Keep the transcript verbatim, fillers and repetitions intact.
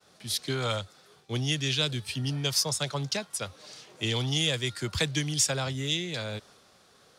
puisque euh, on y est déjà depuis mille neuf cent cinquante-quatre et on y est avec près de deux mille salariés. Euh,